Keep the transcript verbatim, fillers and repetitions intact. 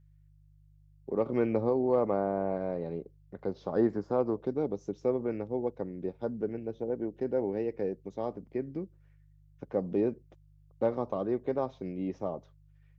ورغم ان هو ما يعني ما كانش عايز يساعده وكده، بس بسبب ان هو كان بيحب منة شلبي وكده، وهي كانت مساعدة جده، فكان بيضغط عليه وكده عشان يساعده.